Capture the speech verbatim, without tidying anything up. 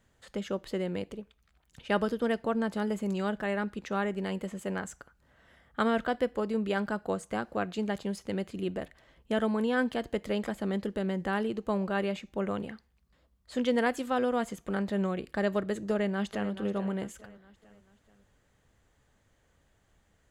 o sută și opt sute de metri și a bătut un record național de senior care era în picioare dinainte să se nască. A mai urcat pe podium Bianca Costea cu argint la cinci sute de metri liber, iar România a încheiat pe trei în clasamentul pe medalii după Ungaria și Polonia. Sunt generații valoroase, spun antrenorii, care vorbesc de o renaștere a notului românesc.